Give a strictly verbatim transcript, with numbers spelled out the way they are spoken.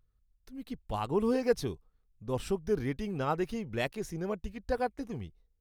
তুমি কি পাগল হয়ে গেছো? দর্শকদের রেটিং না দেখেই ব্ল্যাকে সিনেমার টিকিটটা কাটলে তুমি!